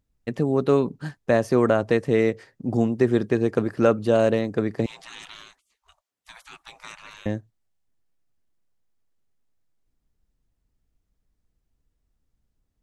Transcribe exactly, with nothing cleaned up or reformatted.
थे वो तो पैसे उड़ाते थे, घूमते फिरते थे, कभी क्लब जा रहे हैं, कभी कहीं जा रहे हैं, कभी शॉपिंग कर रहे हैं।